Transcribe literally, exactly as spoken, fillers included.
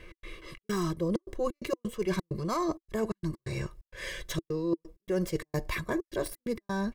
야, 너는 보이기 좋은 소리 하는구나 라고 하는 거예요. 저도 이런 제가 당황스럽습니다.